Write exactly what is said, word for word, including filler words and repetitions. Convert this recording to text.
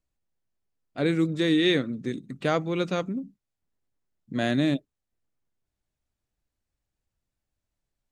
अरे रुक जाइए, दिल क्या बोला था आपने? मैंने